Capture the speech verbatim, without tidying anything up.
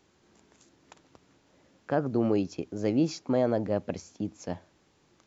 как думаете зависит моя нога проститься